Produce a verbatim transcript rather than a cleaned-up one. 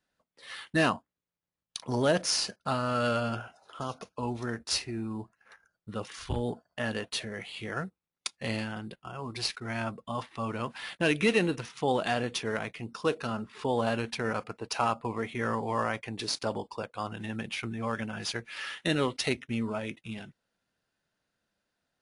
Now, let's uh, hop over to the full editor here, and I will just grab a photo. Now, to get into the full editor, I can click on full editor up at the top over here, or I can just double click on an image from the organizer and it'll take me right in.